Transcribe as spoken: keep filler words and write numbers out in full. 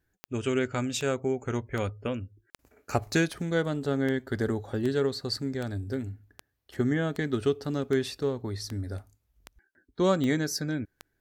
노조를 감시하고 괴롭혀왔던 갑질 총괄반장을 그대로 관리자로서 승계하는 등 교묘하게 노조 탄압을 시도하고 있습니다. 또한 이엔에스는